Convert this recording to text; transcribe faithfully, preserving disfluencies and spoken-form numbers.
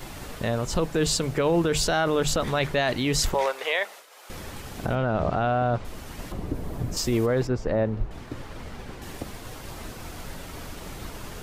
And let's hope there's some gold or saddle or something like that useful in here. I don't know. Uh, let's see, where does this end?